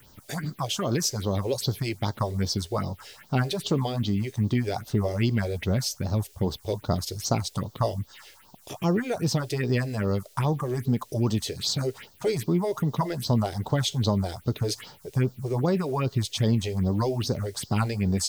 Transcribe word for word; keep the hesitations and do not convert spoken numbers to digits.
I'm sure our listeners will have lots of feedback on this as well. And just to remind you, you can do that through our email address, the health pulse podcast at s a s dot com. I really like this idea at the end there of algorithmic auditors. So please, we welcome comments on that and questions on that, because the, the way the work is changing and the roles that are expanding in this